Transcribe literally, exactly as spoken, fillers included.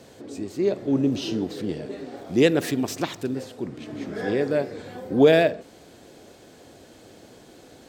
سياسية ونمشيوا فيها، لأن في مصلحة الناس الكل باش نمشيوا في هذا. و